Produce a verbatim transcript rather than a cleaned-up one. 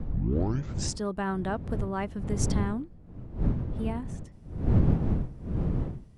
Still bound up with the life of this town? He asked.